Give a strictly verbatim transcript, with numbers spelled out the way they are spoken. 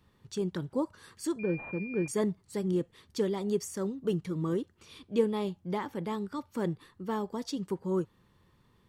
trên toàn quốc, giúp đời sống người dân, doanh nghiệp trở lại nhịp sống bình thường mới. Điều này đã và đang góp phần vào quá trình phục hồi,